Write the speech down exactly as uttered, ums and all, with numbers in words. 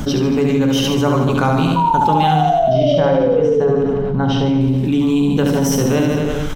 żeby byli lepszymi zawodnikami. Natomiast dzisiaj występ naszej linii defensywy